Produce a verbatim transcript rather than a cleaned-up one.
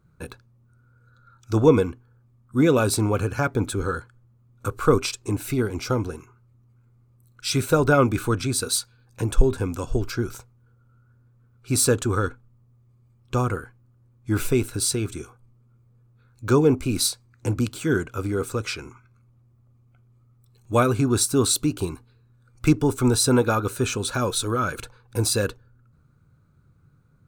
The woman, realizing what had happened to her, approached in fear and trembling. She fell down before Jesus and told him the whole truth. He said to her, "Daughter, your faith has saved you. Go in peace and be cured of your affliction." While he was still speaking, people from the synagogue official's house arrived and said,